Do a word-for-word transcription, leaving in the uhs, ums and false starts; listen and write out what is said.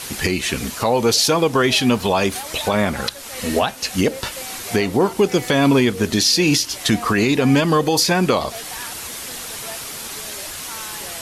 called a Celebration of Life planner. What? Yep. They work with the family of the deceased to create a memorable send-off.